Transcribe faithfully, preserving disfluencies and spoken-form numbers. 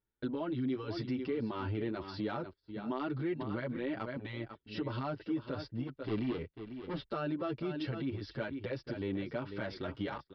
Melbourne university کے ماہر نفسیات مارگریٹ ویب نے اپنے شبہات کی تصدیق کے لیے اس طالبہ کی چھٹی حصہ کا ٹیسٹ لینے کا فیصلہ کیا۔